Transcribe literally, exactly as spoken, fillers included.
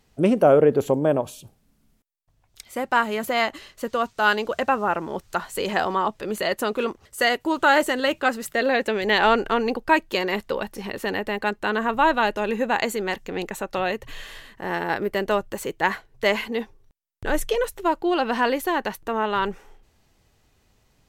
Mihin tämä yritys on menossa? Sepä, ja se, se tuottaa niin kuin epävarmuutta siihen omaan oppimiseen. Et se on kyllä, se kultaisen leikkauspisteen löytäminen on, on niin kuin kaikkien etu, että sen eteen kannattaa nähdä vaivaa, ja toi oli hyvä esimerkki, minkä sä toit, ää, miten te olette sitä tehnyt. No, olisi kiinnostavaa kuulla vähän lisää tästä tavallaan